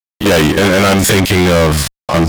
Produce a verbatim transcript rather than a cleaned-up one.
Yeah, and, and I'm thinking of on